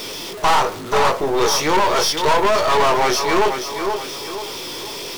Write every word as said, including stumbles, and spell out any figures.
Part de la població es troba a la regió